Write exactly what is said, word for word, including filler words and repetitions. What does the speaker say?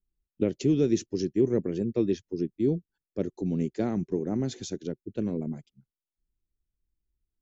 L'arxiu de dispositiu representa el dispositiu per comunicar amb programes que s'executen en la màquina.